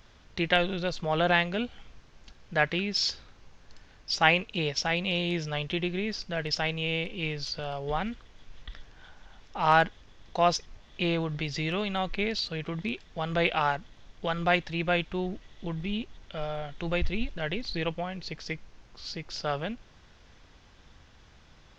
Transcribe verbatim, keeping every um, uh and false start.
theta is a smaller angle, that is sine A. Sine A is ninety degrees, that is sine A is uh, one. R cos A would be zero in our case, so it would be one by R. one by three by two would be uh, two by three, that is zero point six six six seven.